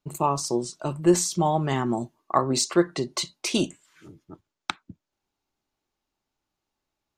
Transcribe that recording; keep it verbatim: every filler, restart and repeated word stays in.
Fossils of this small mammal are restricted to teeth.